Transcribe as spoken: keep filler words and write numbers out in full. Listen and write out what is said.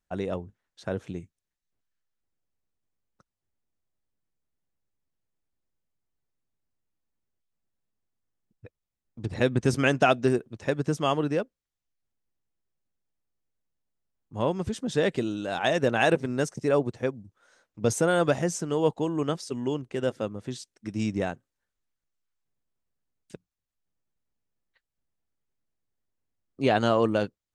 عليه قوي، مش عارف ليه. بتحب تسمع انت عبد بتحب تسمع عمرو دياب؟ ما هو مفيش مشاكل عادي، انا عارف ان الناس كتير قوي بتحبه، بس انا بحس ان هو كله نفس اللون كده، فمفيش جديد يعني. يعني هقول لك،